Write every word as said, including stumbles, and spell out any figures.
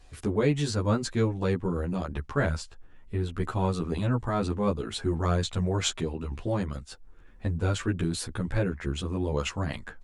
If the wages of unskilled labor are not depressed, it is because of the enterprise of others who rise to more skilled employments, and thus reduce the competitors of the lowest rank.